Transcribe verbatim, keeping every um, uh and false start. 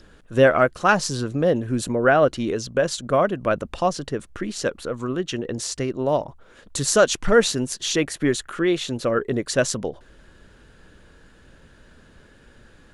There are classes of men whose morality is best guarded by the positive precepts of religion and state law. To such persons, Shakespeare's creations are inaccessible.